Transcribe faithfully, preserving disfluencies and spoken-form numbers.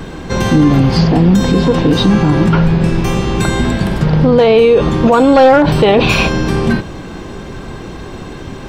Nice. Second piece of fish in front. Lay one layer of fish.